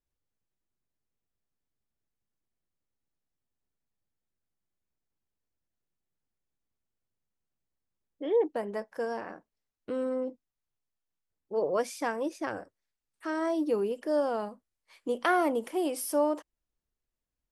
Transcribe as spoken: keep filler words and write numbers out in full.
日本的歌啊，嗯，我我想一想，它有一个，你啊，你可以搜